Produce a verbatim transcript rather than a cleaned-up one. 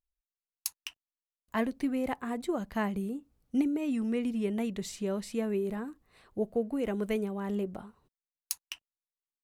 Aruti wĩra a Jua Kali nĩ meyumĩririe na indo ciao cia wĩra gũkũngũĩra mũthenya wa Labour.